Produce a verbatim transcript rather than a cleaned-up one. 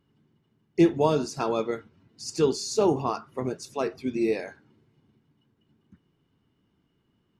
It was, however, still so hot from its flight through the air.